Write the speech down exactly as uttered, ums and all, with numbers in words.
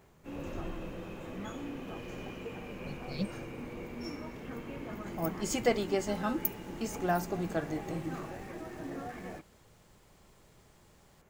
और इसी तरीके से हम इस ग्लास को भी कर देते हैं।